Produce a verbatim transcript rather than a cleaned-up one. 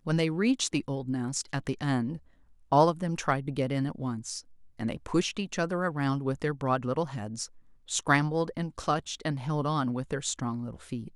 When they reached the old nest at the end, all of them tried to get in at once, and they pushed each other around with their broad little heads, scrambled and clutched and held on with their strong little feet.